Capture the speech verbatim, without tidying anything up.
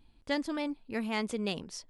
Gentlemen, your hands and names.